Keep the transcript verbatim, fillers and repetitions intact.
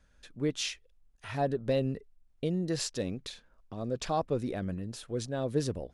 which had been indistinct on the top of the eminence, was now visible.